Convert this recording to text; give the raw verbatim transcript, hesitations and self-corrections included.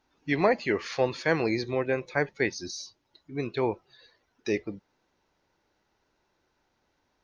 You might hear font families more than typefaces, even though they could